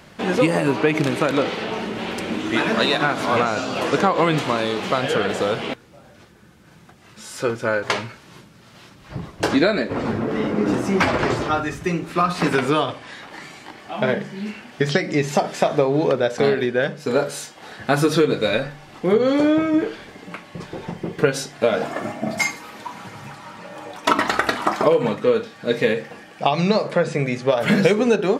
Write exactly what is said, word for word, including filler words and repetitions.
Yeah, there's bacon inside, look. Oh, yeah. That's oh, mad. Look how orange my Fanta is though. So tired, man. You done it? You should see how this, how this thing flushes as well. Right. It's like it sucks up the water that's right. already there. So that's that's the toilet there. Woo. Press. Right. Oh my god. Okay. I'm not pressing these buttons. Open the door.